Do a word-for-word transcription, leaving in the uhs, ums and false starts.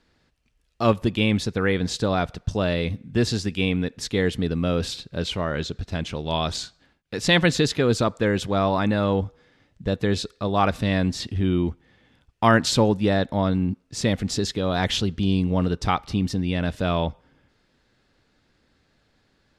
of the games that the Ravens still have to play, this is the game that scares me the most as far as a potential loss. San Francisco is up there as well. I know that there's a lot of fans who aren't sold yet on San Francisco actually being one of the top teams in the N F L.